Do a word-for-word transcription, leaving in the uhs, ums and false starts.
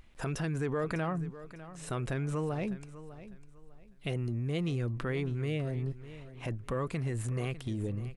Sometimes they broke an arm, sometimes a leg, and many a brave man had broken his neck even.